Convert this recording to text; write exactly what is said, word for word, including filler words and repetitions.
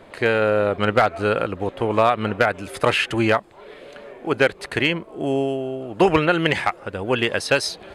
من بعد البطولة من بعد الفترة الشتوية ودار التكريم وضوبلنا المنحة، هذا هو اللي أساس